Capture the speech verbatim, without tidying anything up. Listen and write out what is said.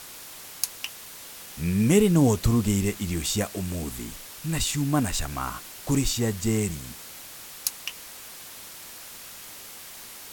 Mary no oturugeire irio cia umuthi na ciuma na cama kuri cia Jerry.